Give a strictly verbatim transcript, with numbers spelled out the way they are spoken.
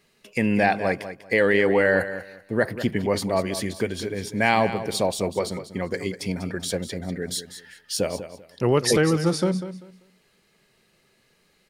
in that like area where the record keeping wasn't obviously as good as it is now, but this also wasn't, you know, the eighteen hundreds, seventeen hundreds. So, and what state was this in?